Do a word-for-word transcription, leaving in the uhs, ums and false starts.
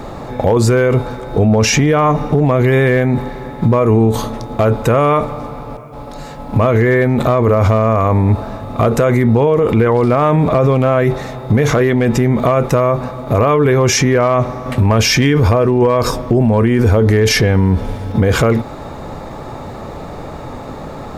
עוזר ומושיע ומגן, ברוך אתה מגן אברהם. אתה גיבור לעולם אדוני, מחיי מתים אתה, רב להושיע, משיב הרוח ומוריד הגשם. מחל